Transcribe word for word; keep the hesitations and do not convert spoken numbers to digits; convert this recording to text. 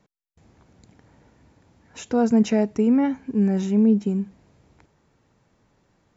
что означает имя нажимидин